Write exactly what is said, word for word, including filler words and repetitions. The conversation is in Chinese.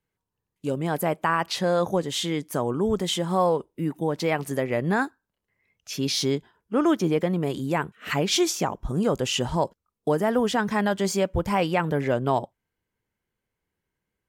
有没有在搭车或者是走路的时候遇过这样子的人呢？其实露露姐姐跟你们一样，还是小朋友的时候，我在路上看到这些不太一样的人哦。